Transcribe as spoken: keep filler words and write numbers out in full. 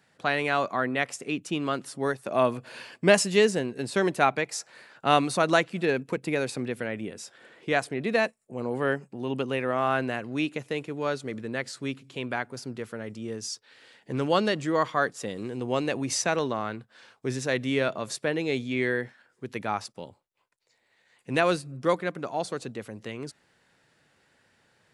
planning out our next eighteen months worth of messages and, and sermon topics. Um, so I'd like you to put together some different ideas. He asked me to do that, went over a little bit later on that week, I think it was, maybe the next week, came back with some different ideas. And the one that drew our hearts in, and the one that we settled on, was this idea of spending a year with the gospel. And that was broken up into all sorts of different things.